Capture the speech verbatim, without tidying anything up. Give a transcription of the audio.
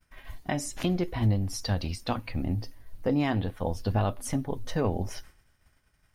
As independent studies document, the Neanderthals developed simple tools.